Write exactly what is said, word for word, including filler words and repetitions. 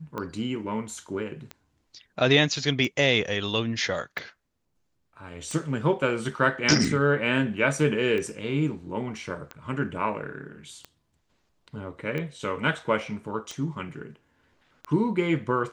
Or D, lone squid? Uh, the answer is going to be A, a loan shark. I certainly hope that is the correct answer, and yes, it is a loan shark, one hundred dollars. Okay, so next question for two hundred. Who gave birth